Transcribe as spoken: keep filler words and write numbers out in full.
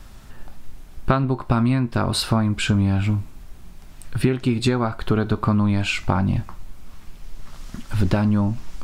Pan Bóg pamięta o swoim przymierzu, w wielkich dziełach, które dokonujesz, Panie, w daniu